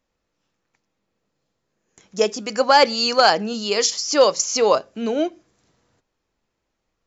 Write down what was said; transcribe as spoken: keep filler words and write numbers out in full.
я тебе говорила не ешь все все ну